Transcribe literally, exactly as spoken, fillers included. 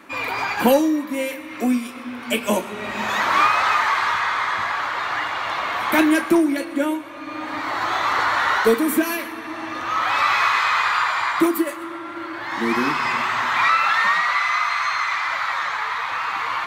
Houge ui eko. Kan nhật tu nhật nhớ. Tôi tôi sai. Tôi chuyện. Người đúng.